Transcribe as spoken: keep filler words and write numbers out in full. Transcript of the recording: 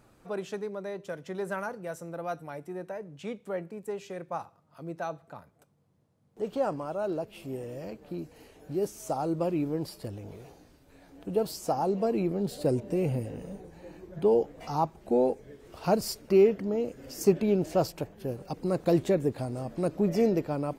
परिषदेमध्ये चर्चिले जाणार या संदर्भात माहिती देत आहेत जी ट्वेंटी चे शेर्पा अमिताभ कांत। देखिए, हमारा लक्ष्य ये है कि ये साल भर इवेंट्स चलेंगे, तो जब साल भर इवेंट्स चलते हैं तो आपको हर स्टेट में सिटी इंफ्रास्ट्रक्चर, अपना कल्चर दिखाना, अपना क्विजीन दिखाना,